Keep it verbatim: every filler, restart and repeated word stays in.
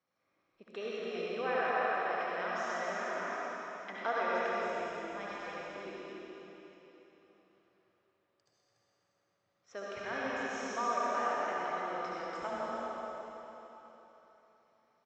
It gave me a U R L that I can now spread around, and others can see my favorite view. So can I use a smaller file and upload to it somewhere?